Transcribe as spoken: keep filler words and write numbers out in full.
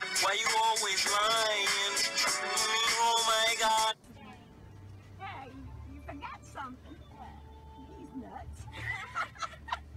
Why you always lying? Oh my God. Hey, you forgot something. He's nuts.